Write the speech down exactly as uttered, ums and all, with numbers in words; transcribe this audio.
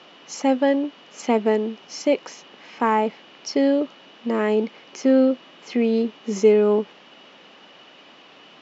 seven seven six five two nine two three Zero.